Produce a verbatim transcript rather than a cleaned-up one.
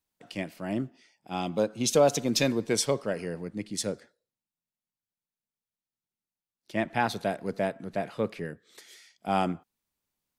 can't frame. Um, but he still has to contend with this hook right here, with Nicky's hook. Can't pass with that with that with that hook here. Um,